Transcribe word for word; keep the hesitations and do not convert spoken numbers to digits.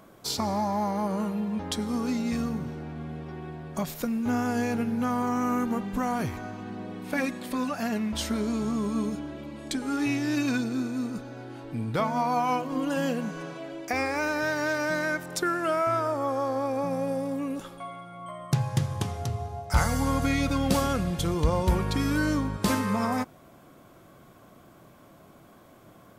Song to you of the knight in armor bright, faithful and true to you, darling. After all, I will be the one to hold you in my